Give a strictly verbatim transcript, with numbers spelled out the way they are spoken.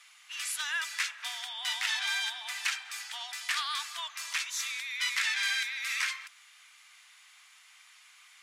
相望，莫怕風雨雪。